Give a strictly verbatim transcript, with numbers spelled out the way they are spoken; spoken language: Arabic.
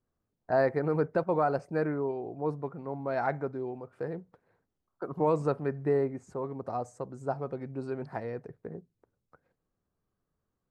آه كانهم اتفقوا على سيناريو مسبق ان هم يعقدوا يومك، فاهم؟ الموظف متضايق، السواق متعصب، الزحمه بقت جزء من حياتك، فاهم؟